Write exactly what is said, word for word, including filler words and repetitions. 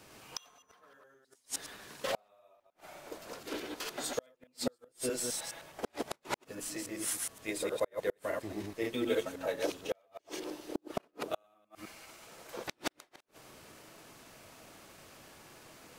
surfaces. You can see these, these are quite different. They do different types of jobs. Um,